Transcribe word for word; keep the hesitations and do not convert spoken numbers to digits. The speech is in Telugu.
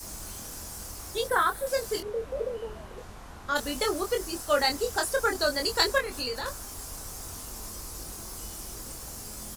ఇంకా ఆక్సిజన్ సిలిండర్ ఆ బిడ్డ ఊపిరి తీసుకోవడానికి కష్టపడుతోందని కనపడట్లేదా?